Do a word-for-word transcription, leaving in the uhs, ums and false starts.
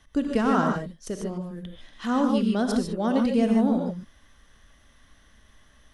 "Good God," said Walford, "how he must have wanted to get home!"